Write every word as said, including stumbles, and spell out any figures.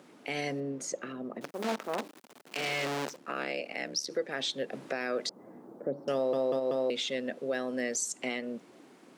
and um, I'm from Hong Kong, and I am super passionate about personal wellness and